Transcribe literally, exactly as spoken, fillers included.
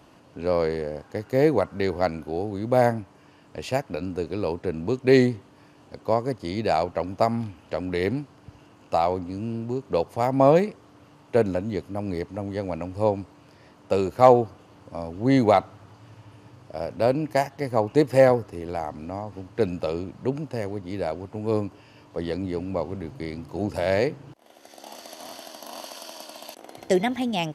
rồi cái kế hoạch điều hành của ủy ban, xác định từ cái lộ trình bước đi, có cái chỉ đạo trọng tâm, trọng điểm, tạo những bước đột phá mới trên lĩnh vực nông nghiệp, nông dân và nông thôn, từ khâu uh, quy hoạch uh, đến các cái khâu tiếp theo thì làm nó cũng trình tự đúng theo cái chỉ đạo của Trung ương và vận dụng vào cái điều kiện cụ thể. Từ năm hai nghìn